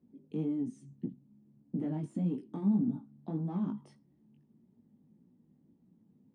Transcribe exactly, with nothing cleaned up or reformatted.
is that I say um a lot.